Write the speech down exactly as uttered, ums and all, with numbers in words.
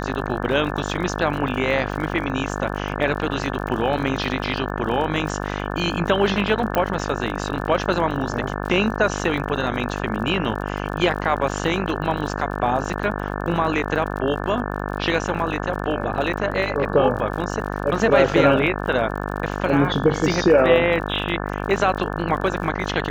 produzido por brancos, filmes pra mulher, filme feminista era produzido por homens, dirigido por homens, e então hoje em dia não pode mais fazer isso, não pode fazer uma música que tenta ser o empoderamento feminino e acaba sendo uma música básica, com uma letra boba, chega a ser uma letra boba, a letra é, é boba, quando você, quando você vai ver a letra, é fraca, é se repete, exato, uma coisa, uma crítica que